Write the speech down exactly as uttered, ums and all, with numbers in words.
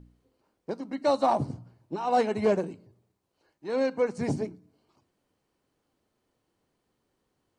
ఎందుకు? Because of నాలాగ అడిగాడు. అది ఏమైపోయాడు శ్రీశ్రీ?